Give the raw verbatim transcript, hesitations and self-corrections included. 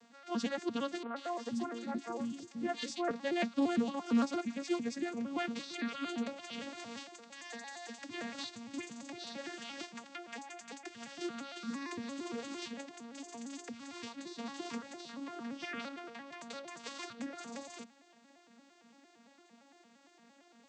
Posible futuro tengo una cama de zona blanca y aquí suerte en el duelo. Jamás la aplicación que sería muy bueno.